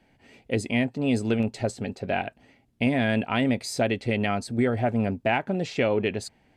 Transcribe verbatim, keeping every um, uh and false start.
as Anthony is living testament to that. And I am excited to announce we are having him back on the show to discuss